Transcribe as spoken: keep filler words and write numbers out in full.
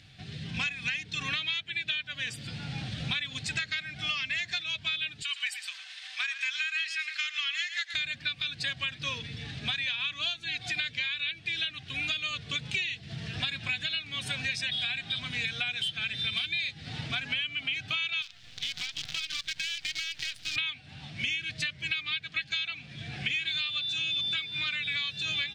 మరి రైతు రుణమాఫీని దాటవేస్తూ, మరి ఉచిత కరెంటులో అనేక లోపాలను చూపిస్తూ, మరి తెల్ల రేషన్ కార్డులు అనేక కార్యక్రమాలు చేపడుతూ, మరి ఆ రోజు ఇచ్చిన గ్యారంటీలను తుంగలో తొక్కి మరి ప్రజలను మోసం చేసే కార్యక్రమం ఈ ఎల్ఆర్ఎస్ కార్యక్రమాన్ని మరి మేము మీ ద్వారా ఈ ప్రభుత్వాన్ని ఒకటే డిమాండ్ చేస్తున్నాం. మీరు చెప్పిన మాట ప్రకారం మీరు కావచ్చు, ఉత్తమ్ కుమార్ రెడ్డి కావచ్చు,